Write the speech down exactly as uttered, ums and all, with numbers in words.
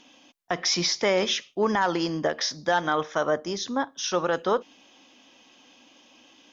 Existeix un alt índex d'analfabetisme, sobretot